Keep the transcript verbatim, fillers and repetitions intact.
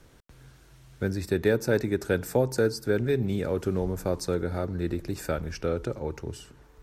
Wenn sich der derzeitige Trend fortsetzt, werden wir nie autonome Fahrzeuge haben, lediglich ferngesteuerte Autos.